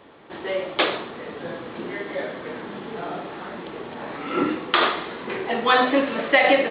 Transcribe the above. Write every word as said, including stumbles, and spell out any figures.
And one since the second.